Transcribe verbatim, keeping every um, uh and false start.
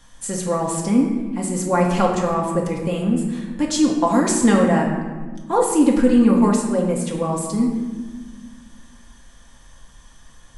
Missus Ralston, as his wife helped her off with her things. "But you are snowed up. I'll see to putting your horse away, Mister Ralston."